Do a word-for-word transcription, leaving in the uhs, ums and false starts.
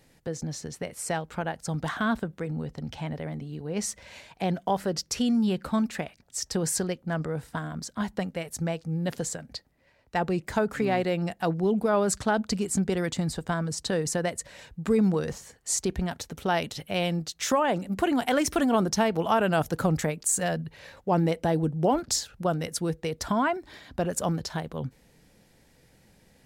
businesses that sell products on behalf of Brennworth in Canada and the U S and offered ten-year contracts to a select number of farms. I think that's magnificent. They'll be co-creating mm. a wool growers club to get some better returns for farmers too. So that's Brennworth stepping up to the plate and trying, and putting at least putting it on the table. I don't know if the contract's uh, one that they would want, one that's worth their time, but it's on the table.